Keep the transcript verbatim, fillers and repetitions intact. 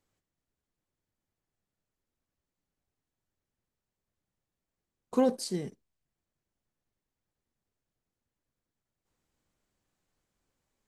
그렇지.